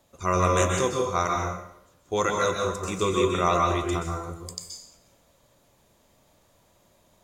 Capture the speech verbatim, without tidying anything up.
Parlamento para por el Partido Liberal Británico.